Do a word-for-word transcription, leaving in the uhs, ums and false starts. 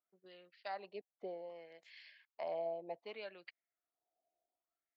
وبالفعل جِبت آآ material وك